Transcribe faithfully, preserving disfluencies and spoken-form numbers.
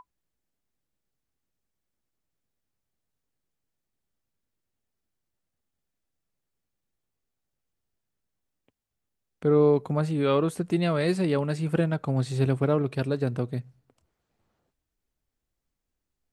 Pero, ¿cómo así? Ahora usted tiene A B S y aún así frena como si se le fuera a bloquear la llanta o qué.